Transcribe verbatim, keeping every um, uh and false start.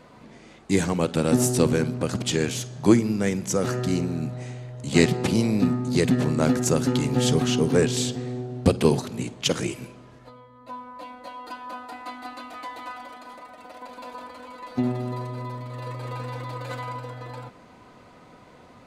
I համատարած ծավեմ պղպջեր գույնն այն ծաղկին, երբին երբունակ ծաղկին շողշողեր պտողնի ճղին։